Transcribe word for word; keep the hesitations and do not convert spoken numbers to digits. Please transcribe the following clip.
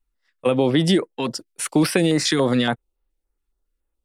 lebo vidí od skúsenejšieho v nejakom